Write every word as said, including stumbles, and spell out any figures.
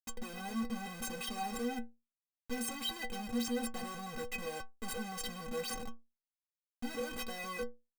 Beyond non-socializing, the assumption that in-person is better than virtual is almost universal. You would think, though,